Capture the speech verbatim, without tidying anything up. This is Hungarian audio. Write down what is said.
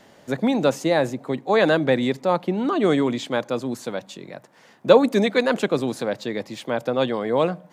Ezek mind azt jelzik, hogy olyan ember írta, aki nagyon jól ismerte az Ószövetséget. De úgy tűnik, hogy nem csak az Ószövetséget ismerte nagyon jól,